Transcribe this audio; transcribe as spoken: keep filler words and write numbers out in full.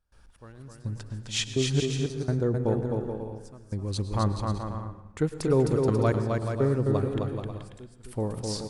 For an instant, shivers thunderbolt. He was upon us, drifted over them like a bird of light before us.